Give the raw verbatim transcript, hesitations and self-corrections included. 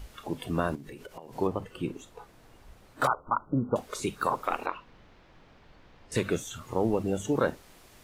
Jotkut mäntit alkoivat kiusata. Kasva isoksi, kakara! Sekös rouvani ja sure?